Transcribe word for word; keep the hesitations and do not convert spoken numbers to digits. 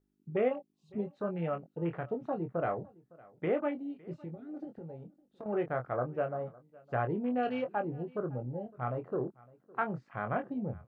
बे Smithsonian रैखाथुमसालिफोराव बेबायदि एसेबां जोथोनै संरैखा खालामजानाय जारिमिनारि आरिमुफोर मोननो हानायखौ आं सानाखैमोन।